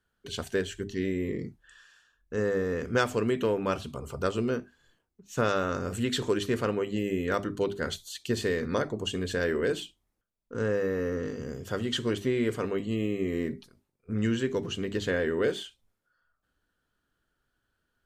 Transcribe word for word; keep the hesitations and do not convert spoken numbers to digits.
σε αυτές και ότι ε, με αφορμή το Marzipan φαντάζομαι θα βγει ξεχωριστή εφαρμογή Apple Podcasts και σε Mac όπως είναι σε iOS, ε, θα βγει ξεχωριστή εφαρμογή Music όπως είναι και σε iOS,